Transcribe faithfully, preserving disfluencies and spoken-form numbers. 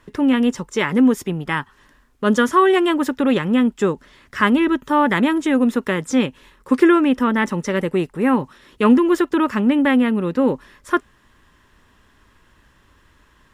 통량이 적지 않은 모습입니다. 먼저 서울 양양고속도로 양양 쪽 강일부터 남양주 요금소까지 구 킬로미터나 정체가 되고 있고요. 영동고속도로 강릉 방향으로도 서